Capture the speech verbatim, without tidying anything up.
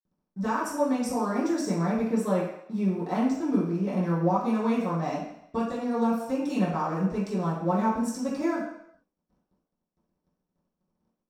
That's what makes horror interesting, right? Because, like, you end the movie and you're walking away from it, but then you're left thinking about it and thinking, like, what happens to the character?